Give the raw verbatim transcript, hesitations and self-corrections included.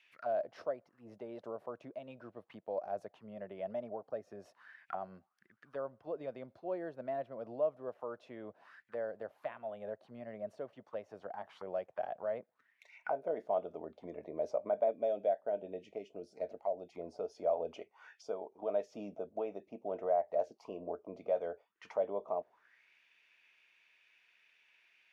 uh, trite these days to refer to any group of people as a community. And many workplaces, um, their you know the employers, the management would love to refer to their their family and their community, and so few places are actually like that, right? I'm very fond of the word community myself. My my own background in education was anthropology and sociology. So when I see the way that people interact as a team working together to try to accomplish